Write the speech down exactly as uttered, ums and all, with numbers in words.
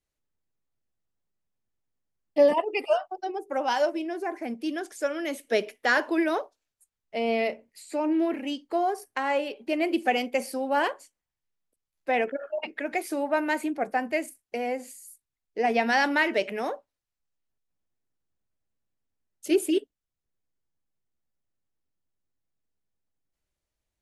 Claro que todo el mundo hemos probado vinos argentinos que son un espectáculo, eh, son muy ricos, hay, tienen diferentes uvas, pero creo que, creo que su uva más importante es, es la llamada Malbec, ¿no? Sí, sí.